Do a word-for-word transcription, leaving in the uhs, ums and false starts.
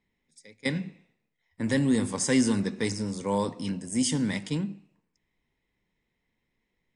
Second, and then we emphasize on the patient's role in decision making.